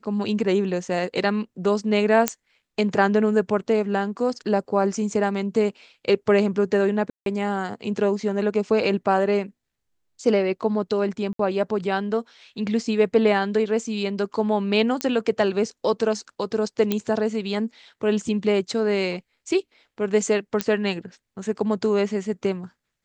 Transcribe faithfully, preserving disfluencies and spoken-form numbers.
como increíble, o sea, eran dos negras entrando en un deporte de blancos, la cual sinceramente, eh, por ejemplo, te doy una pequeña introducción de lo que fue el padre. Se le ve como todo el tiempo ahí apoyando, inclusive peleando y recibiendo como menos de lo que tal vez otros otros tenistas recibían por el simple hecho de, sí, por de ser por ser negros. No sé cómo tú ves ese tema.